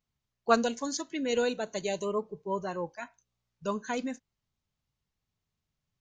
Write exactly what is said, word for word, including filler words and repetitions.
Cuando Alfonso primero el Batallador ocupó Daroca, don Jaime